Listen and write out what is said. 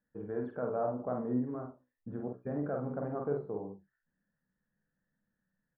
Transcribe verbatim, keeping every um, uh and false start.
Às vezes casado com a mesma, divorciando e casando com a mesma pessoa.